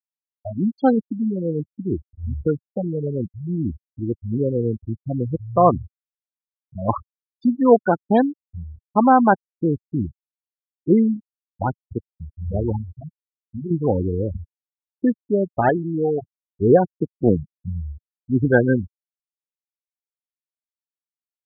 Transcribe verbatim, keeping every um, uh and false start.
이천십일 년에는 칠 위, 이천십삼 년에는 이 위, 그리고 작년에는 불참을 했던 어, 시즈오카 县 하마마츠시의 마스코트라고 합니다. 이름이 좀 어려워요. 실제 바이오 에야스폰 이라는